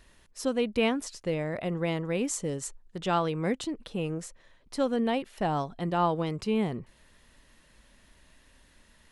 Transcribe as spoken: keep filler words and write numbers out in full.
So they danced there and ran races, the jolly merchant kings, till the night fell and all went in.